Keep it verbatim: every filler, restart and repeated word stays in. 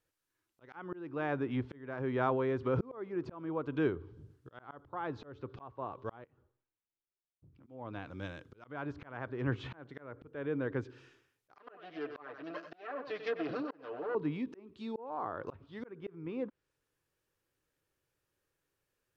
Like, I'm really glad that you figured out who Yahweh is, but who are you to tell me what to do? Right? Our pride starts to puff up, right? More on that in a minute. But I mean, I just kind of have to inter- have to kind of put that in there because I'm going to give you advice. I mean, the, the attitude should be, who in the world do you think you are? Like, you're going to give me advice?